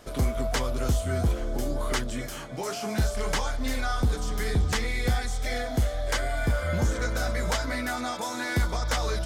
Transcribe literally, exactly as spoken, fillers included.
Только под рассвет уходи. Больше мне скрывать не надо, теперь где я и с кем. Музыка добивает меня на волне бокалы.